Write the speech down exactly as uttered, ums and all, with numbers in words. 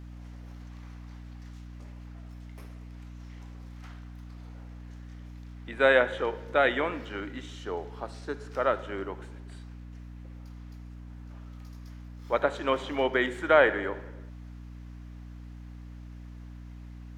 イザヤ書だいよんじゅういっ章はち節からじゅうろく節。私のしもべイスラエルよ、